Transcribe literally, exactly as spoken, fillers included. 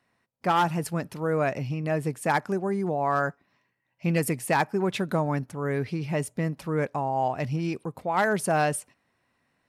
God has went through it and he knows exactly where you are. He knows exactly what you're going through. He has been through it all. And he requires us